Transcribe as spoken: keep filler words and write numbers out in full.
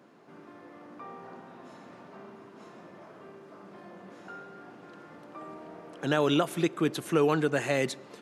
And now a enough liquid to flow under the head